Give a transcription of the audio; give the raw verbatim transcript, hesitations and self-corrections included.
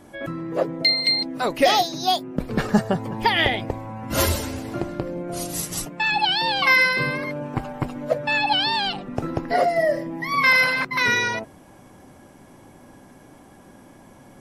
Okay. Hey! Hey!